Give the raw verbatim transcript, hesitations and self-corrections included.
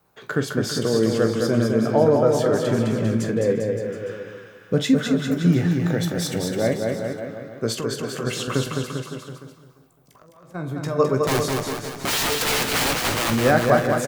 Christmas stories represented in all of us who are tuning in today. But you've heard the Christmas stories, right? The story of Christmas. A lot of times we tell it with this. And we act like it's